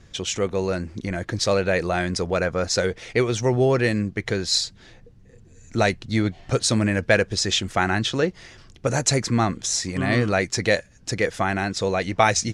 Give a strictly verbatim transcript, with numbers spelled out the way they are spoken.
she'll struggle and, you know, consolidate loans or whatever. So it was rewarding because, like, you would put someone in a better position financially, but that takes months, you know, mm-hmm. like to get to get finance, or like you buy you